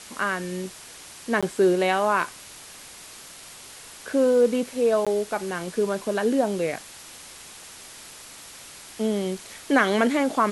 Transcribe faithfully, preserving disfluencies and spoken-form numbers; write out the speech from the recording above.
อ่านหนังสือแล้วอ่ะคือดีเทลกับหนังคือมันคนละเรื่องเลยอ่ะอืมหนังมันให้ความ